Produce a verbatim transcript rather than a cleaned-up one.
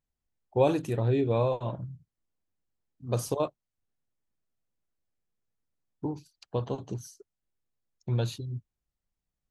كواليتي رهيبة اه. بس هو شوف بطاطس ماشي.